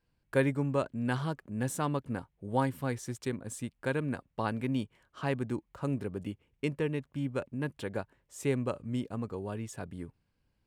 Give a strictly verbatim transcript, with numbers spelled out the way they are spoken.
ꯀꯔꯤꯒꯨꯝꯕ ꯅꯍꯥꯛ ꯅꯁꯥꯃꯛꯅ ꯋꯥꯏ ꯐꯥꯏ ꯁꯤꯁꯇꯦꯝ ꯑꯁꯤ ꯀꯔꯝꯅ ꯄꯥꯟꯒꯅꯤ ꯍꯥꯏꯕꯗꯨ ꯈꯪꯗ꯭ꯔꯕꯗꯤ ꯏꯟꯇꯔꯅꯦꯠ ꯄꯤꯕ ꯅꯠꯇ꯭ꯔꯒ ꯁꯦꯝꯕ ꯃꯤ ꯑꯃꯒ ꯋꯥꯔꯤ ꯁꯥꯕꯤꯌꯨ꯫